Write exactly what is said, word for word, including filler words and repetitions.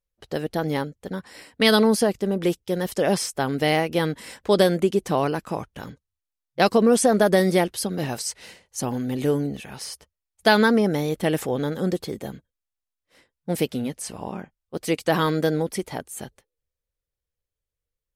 över tangenterna medan hon sökte med blicken efter Östanvägen på den digitala kartan. Jag kommer att sända den hjälp som behövs, sa hon med lugn röst. Stanna med mig i telefonen under tiden. Hon fick inget svar och tryckte handen mot sitt headset.